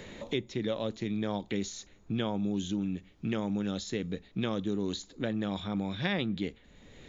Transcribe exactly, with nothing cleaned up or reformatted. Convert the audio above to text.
اطلاعات ناقص، ناموزون، نامناسب، نادرست و ناهماهنگ